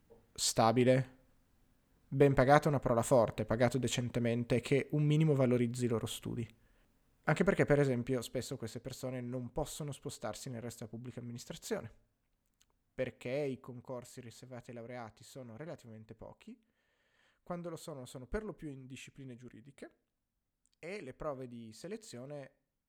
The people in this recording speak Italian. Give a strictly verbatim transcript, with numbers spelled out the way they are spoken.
stabile, ben pagato è una parola forte, pagato decentemente, che un minimo valorizzi i loro studi. Anche perché, per esempio, spesso queste persone non possono spostarsi nel resto della pubblica amministrazione, perché i concorsi riservati ai laureati sono relativamente pochi, quando lo sono sono per lo più in discipline giuridiche e le prove di selezione